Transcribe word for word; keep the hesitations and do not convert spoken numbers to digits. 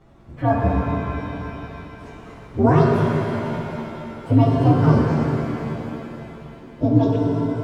Problem. What? To make simple. It makes